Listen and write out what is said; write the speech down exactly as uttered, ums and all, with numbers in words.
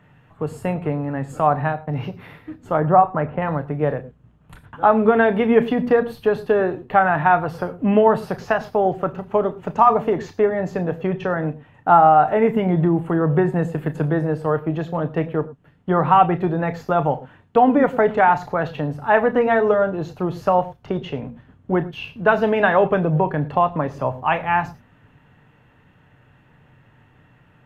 was sinking and I saw it happening. So I dropped my camera to get it. I'm going to give you a few tips just to kind of have a su more successful photo photo photography experience in the future, and uh, anything you do for your business, if it's a business or if you just want to take your, your hobby to the next level. Don't be afraid to ask questions. Everything I learned is through self-teaching, which doesn't mean I opened the book and taught myself. I asked